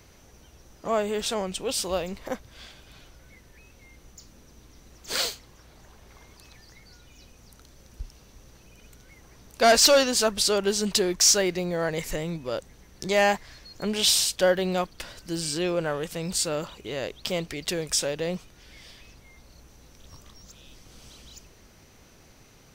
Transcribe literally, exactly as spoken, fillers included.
Oh, I hear someone's whistling. Guys, sorry this episode isn't too exciting or anything, but yeah, I'm just starting up the zoo and everything, so yeah, it can't be too exciting.